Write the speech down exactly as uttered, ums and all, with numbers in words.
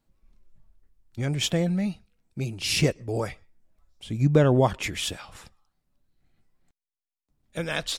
You understand me? Means shit, boy. So you better watch yourself. And that's